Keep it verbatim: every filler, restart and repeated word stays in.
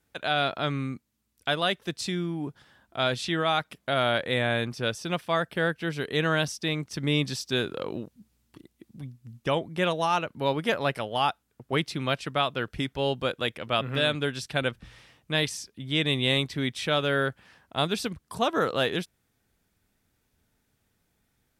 uh, um, I like the two uh, She-Ra uh, and uh, Cinefar characters are interesting to me. Just to, uh, we don't get a lot of, well, we get like a lot, way too much about their people, but like about mm-hmm. them, they're just kind of nice yin and yang to each other. Um, there's some clever, like there's